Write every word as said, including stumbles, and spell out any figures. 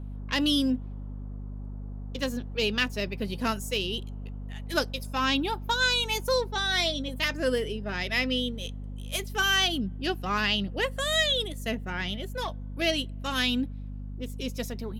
I mean, it doesn't really matter because you can't see. Look, it's fine. You're fine. It's all fine. It's absolutely fine. I mean, it, it's fine. You're fine. We're fine. It's so fine. It's not really fine. It's, it's just I don't